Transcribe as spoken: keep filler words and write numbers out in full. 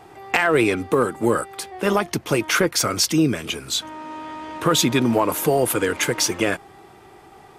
Ari and Bert worked. They liked to play tricks on steam engines. Percy didn't want to fall for their tricks again.